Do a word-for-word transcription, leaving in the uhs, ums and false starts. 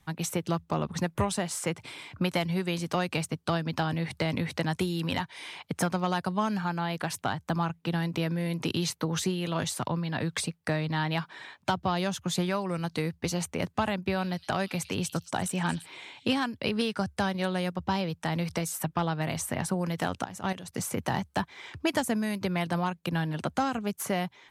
sit loppujen lopuksi ne prosessit, miten hyvin sit oikeasti toimitaan yhteen yhtenä tiiminä. Että se on tavallaan aika vanhanaikaista, että markkinointi ja myynti istuu siiloissa omina yksikköinään ja tapaa joskus ja jouluna tyyppisesti. Että parempi on, että oikeasti istuttaisiin ihan, ihan viikoittain, jolle jopa päivittäin yhteisissä palavereissa ja suunniteltaisiin aidosti sitä, että mitä se myynti meiltä markkinoinnilta tarvitsee,